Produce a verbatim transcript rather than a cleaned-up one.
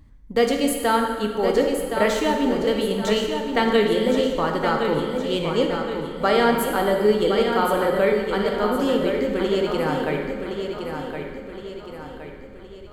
Tajikistan இப்போது ரஷ்யாவின் உதவியின்றி தங்கள் எல்லையை பாதுகாக்கும், ஏனெனில் பயான்ஸ் அலகு எல்லைக் காவலர்கள் அந்த பகுதியை விட்டு வெளியேறுகிறார்கள்.